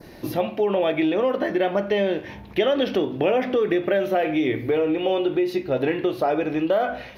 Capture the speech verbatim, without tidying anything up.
ಸಂಪೂರ್ಣವಾಗಿ ಇಲ್ಲಿ ನೀವು ನೋಡ್ತಾ ಇದ್ದೀರಾ. ಮತ್ತು ಕೆಲವೊಂದಿಷ್ಟು ಬಹಳಷ್ಟು ಡಿಫ್ರೆನ್ಸ್ ಆಗಿ ನಿಮ್ಮ ಒಂದು ಬೇಸಿಕ್ ಹದಿನೆಂಟು ಸಾವಿರದಿಂದ